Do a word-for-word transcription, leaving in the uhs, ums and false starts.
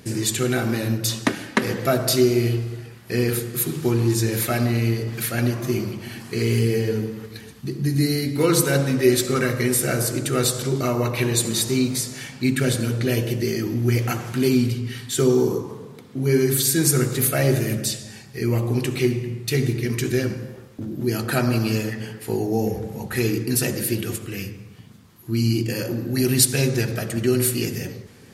in this tournament, uh, but uh, uh, football is a funny, funny thing. Uh, the, the, the goals that they scored against us, it was through our careless mistakes. It was not like they were outplayed. So we've since rectified that. Uh, we are going to take the game to them. We are coming here for war, okay, inside the field of play. We uh, we respect them, but we don't fear them.